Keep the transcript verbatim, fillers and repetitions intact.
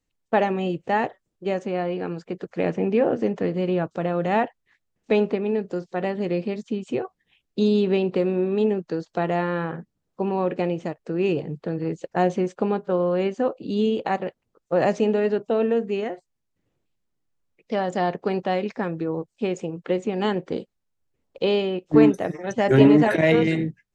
para meditar, ya sea, digamos, que tú creas en Dios, entonces sería para orar, veinte minutos para hacer ejercicio y veinte minutos para como organizar tu vida. Entonces, haces como todo eso y arre- haciendo eso todos los días, te vas a dar cuenta del cambio que es impresionante. Eh, Mm, Cuéntame, o sea, Yo ¿tienes nunca hartos? he,